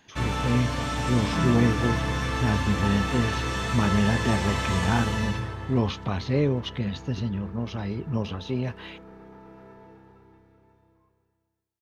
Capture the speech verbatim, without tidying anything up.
los juegos, las diferentes maneras de recrearnos, los paseos que este señor nos, nos hacía.